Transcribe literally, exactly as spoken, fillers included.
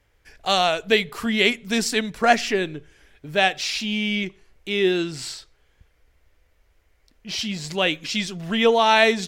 Uh, they create this impression that she is, she's like, she's realized